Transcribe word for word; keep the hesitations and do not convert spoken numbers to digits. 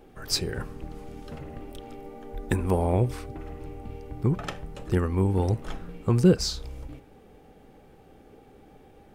Parts here involve oop, the removal of this.